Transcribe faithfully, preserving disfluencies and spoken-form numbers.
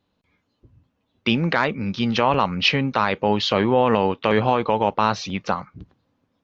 點解唔見左林村大埔水鍋路對開嗰個巴士站